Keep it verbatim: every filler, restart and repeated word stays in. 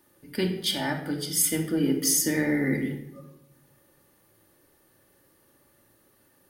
a good chap, which is simply absurd.